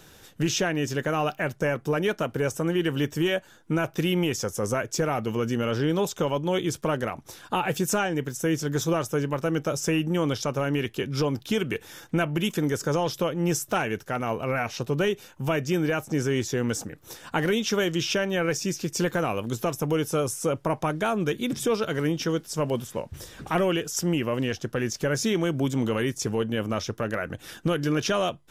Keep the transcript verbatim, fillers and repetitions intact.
Вещание телеканала эр тэ эр «Планета» приостановили в Литве на три месяца за тираду Владимира Жириновского в одной из программ. А официальный представитель государственного департамента Соединенных Штатов Америки Джон Кирби на брифинге сказал, что не ставит канал Russia Today в один ряд с независимыми СМИ. Ограничивая вещание российских телеканалов, государство борется с пропагандой или все же ограничивает свободу слова? О роли СМИ во внешней политике России мы будем говорить сегодня в нашей программе. Но для начала